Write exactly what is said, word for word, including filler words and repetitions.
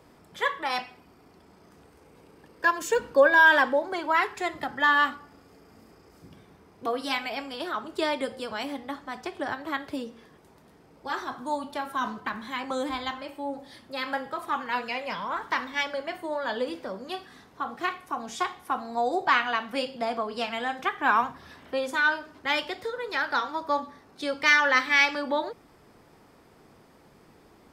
Rất đẹp. Công suất của lo là bốn mươi oát trên cặp lo. Bộ dàn này em nghĩ không chơi được về ngoại hình đâu, mà chất lượng âm thanh thì quá hợp gu cho phòng tầm hai mươi hai mươi lăm mét vuông. Nhà mình có phòng nào nhỏ nhỏ tầm hai mươi mét vuông là lý tưởng nhất. Phòng khách, phòng sách, phòng ngủ, bàn làm việc, để bộ dàn này lên rất gọn. Vì sao? Đây kích thước nó nhỏ gọn vô cùng. Chiều cao là hai mươi bốn.